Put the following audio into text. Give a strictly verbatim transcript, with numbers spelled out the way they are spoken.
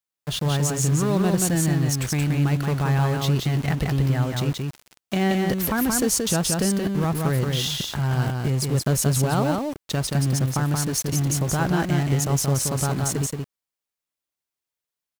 specializes in rural medicine and is trained in microbiology and epidemiology. And pharmacist Justin Ruffridge uh, is with us as well. Justin is a pharmacist in Soldotna and is also a Soldotna City